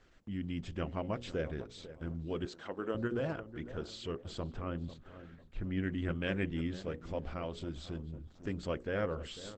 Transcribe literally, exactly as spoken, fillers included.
you need to know how much that is and what is covered under that, because sometimes community amenities like clubhouses and things like that are